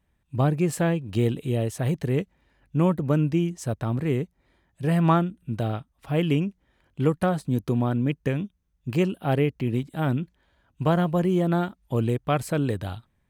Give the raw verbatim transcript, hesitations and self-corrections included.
ᱵᱟᱨᱜᱮᱥᱟᱭ ᱜᱮᱞ ᱮᱭᱟᱭ ᱥᱟᱹᱦᱤᱛᱨᱮ ᱱᱳᱴᱵᱚᱱᱫᱤ ᱥᱟᱛᱟᱢᱨᱮ ᱨᱚᱦᱚᱢᱟᱱ ''ᱫᱟ ᱯᱷᱞᱟᱭᱤᱝ ᱞᱳᱴᱟᱥ'' ᱧᱩᱛᱩᱢᱟᱱ ᱢᱤᱫᱴᱟᱝ ᱜᱮᱞ ᱟᱨᱮ ᱴᱤᱲᱤᱡ ᱟᱱ ᱵᱟᱨᱟᱵᱟᱨᱤᱭᱟᱱᱟᱜ ᱚᱞᱮ ᱯᱟᱨᱥᱟᱞ ᱞᱮᱫᱟ ᱾